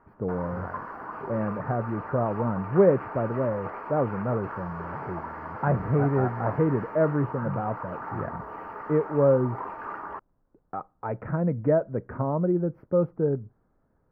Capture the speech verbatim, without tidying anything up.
store and have your trial run. Which, by the way, that was another thing that I hated. I hated, I, I hated everything about that. Yeah, it was. I, I kind of get the comedy that's supposed to